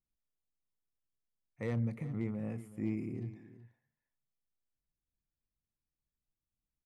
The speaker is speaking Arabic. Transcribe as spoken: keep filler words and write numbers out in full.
أيام ما كان بيمثل.